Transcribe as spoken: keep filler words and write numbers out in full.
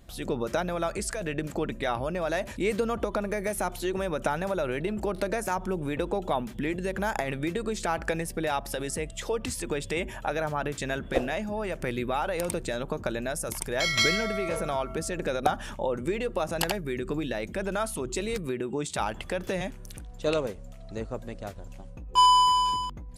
आपसे को बताने वाला हूँ इसका रिडीम कोड क्या होने वाला है। ये दोनों टोकन का गैस आपसे को मैं बताने वाला हूँ रिडीम कोड। तो गैस आप लोग वीडियो को कंप्लीट देखना। एंड वीडियो को स्टार्ट करने से पहले आप सभी से एक छोटी सी रिक्वेस्ट है, अगर हमारे चैनल पे नए हो या पहली बार आए हो तो चैनल को कर लेना सब्सक्राइब, बेल नोटिफिकेशन ऑल पे सेट कर देना और वीडियो पसंद है वीडियो को भी लाइक कर देना। सो चलिए वीडियो को स्टार्ट करते हैं। चलो भाई देखो अब मैं क्या करता हूँ।